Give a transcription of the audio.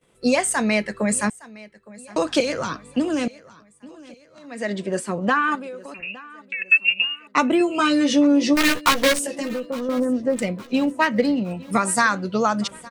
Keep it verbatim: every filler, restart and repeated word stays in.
E essa meta começar, essa meta começar. Coloquei lá, não lembro, não lembro, mas era de vida saudável. Abril, maio, junho, julho, agosto, setembro, outubro, novembro, dezembro. E um quadrinho vazado do lado de